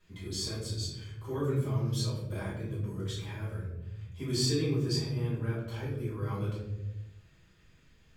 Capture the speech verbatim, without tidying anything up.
To his senses, Corvin found himself back in the Borg's cavern. He was sitting with his hand wrapped tightly around it.